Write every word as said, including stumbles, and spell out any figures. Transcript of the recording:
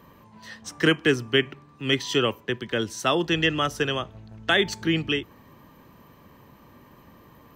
Script is bit mixture of typical South Indian mass cinema, tight screenplay,